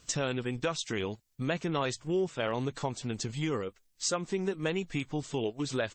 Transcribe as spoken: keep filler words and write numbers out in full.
turn of industrial, mechanized warfare on the continent of Europe, something that many people thought was left